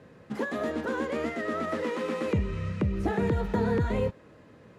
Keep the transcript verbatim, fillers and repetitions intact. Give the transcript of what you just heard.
Come put it on me. Turn off the light.